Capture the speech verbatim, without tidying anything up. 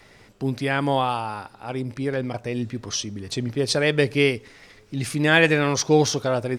puntiamo a, a riempire il martello il più possibile. Cioè, mi piacerebbe che il finale dell'anno scorso, caratterizzato